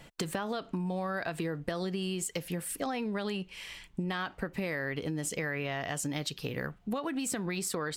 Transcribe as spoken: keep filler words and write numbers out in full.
develop more of your abilities if you're feeling really not prepared in this area as an educator? What would be some resources